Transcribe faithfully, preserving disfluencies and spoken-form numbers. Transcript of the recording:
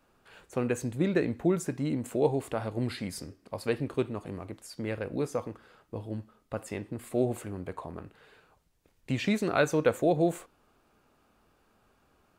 sondern das sind wilde Impulse, die im Vorhof da herumschießen. Aus welchen Gründen auch immer. Gibt es mehrere Ursachen, warum Patienten Vorhofflimmern bekommen. Die schießen also, der Vorhof